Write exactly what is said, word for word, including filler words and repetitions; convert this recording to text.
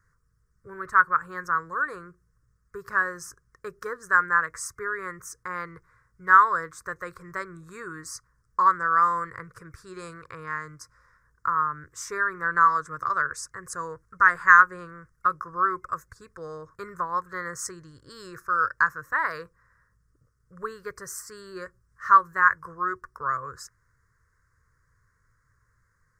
when we talk about hands-on learning, because it gives them that experience and knowledge that they can then use on their own and competing and um, sharing their knowledge with others. And so by having a group of people involved in a C D E for F F A, we get to see how that group grows.